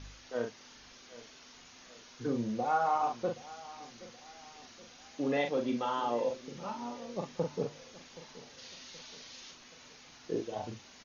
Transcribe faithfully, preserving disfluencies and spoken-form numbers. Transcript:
Ma... un eco di Mao. Esatto.